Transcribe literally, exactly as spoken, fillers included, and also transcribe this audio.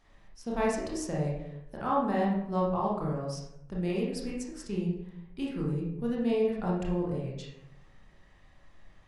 Suffice it to say that all men love all girls, the maid of sweet sixteen equally with the maid of untold age.